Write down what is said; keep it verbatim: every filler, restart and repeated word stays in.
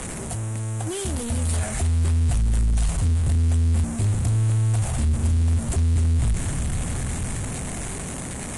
Me neither.